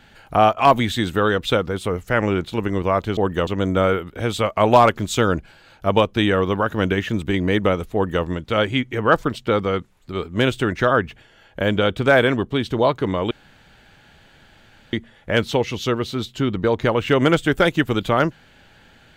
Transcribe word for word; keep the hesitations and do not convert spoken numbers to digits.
Uh, obviously, is very upset. There's a family that's living with autism. Ford government uh, has a, a lot of concern about the uh, the recommendations being made by the Ford government. Uh, he, he referenced uh, the, the minister in charge, and uh, to that end, we're pleased to welcome uh, and Social Services to the Bill Kelly Show. Minister, thank you for the time.